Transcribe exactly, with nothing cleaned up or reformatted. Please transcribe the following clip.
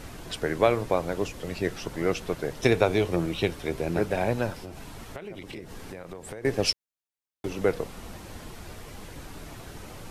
Εξ περιβάλλον ο Παναθηναϊκός τον είχε εξοπλώσει τότε. τριάντα δύο χρόνια, είχε τριάντα ένα. τριάντα ένα. Καλή ηλικία. Για να τον φέρει θα σου πει τον Ζιμπέρτο.